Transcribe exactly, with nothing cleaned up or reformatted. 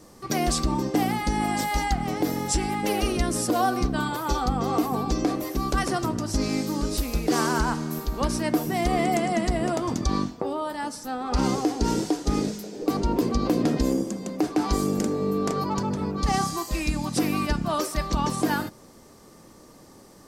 Me esconder de minha solidão, mas eu não consigo tirar você do meu coração. Mesmo que um dia você possa